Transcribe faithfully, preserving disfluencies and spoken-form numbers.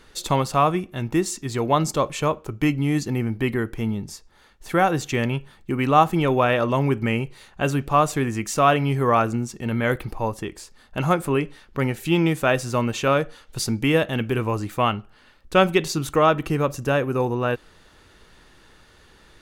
It's Thomas Harvey, and this is your one-stop shop for big news and even bigger opinions. Throughout this journey, you'll be laughing your way along with me as we pass through these exciting new horizons in American politics, and hopefully bring a few new faces on the show for some beer and a bit of Aussie fun. Don't forget to subscribe to keep up to date with all the latest.